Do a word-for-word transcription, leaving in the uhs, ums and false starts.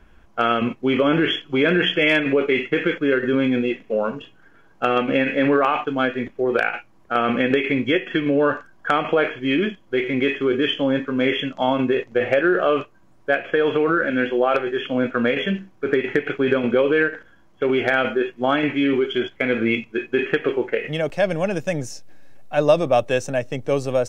Um, we've under, we understand what they typically are doing in these forms, um, and, and we're optimizing for that. Um, and they can get to more complex views. They can get to additional information on the, the header of that sales order, and there's a lot of additional information, but they typically don't go there. So we have this line view, which is kind of the, the, the typical case. You know, Kevin, one of the things I love about this, and I think those of us